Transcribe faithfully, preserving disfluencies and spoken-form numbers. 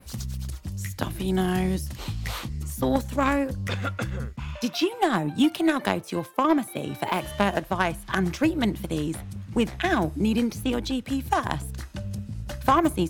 Stuffy nose. Sore throat. Did you know you can now go to your pharmacy for expert advice and treatment for these without needing to see your G P first? Pharmacies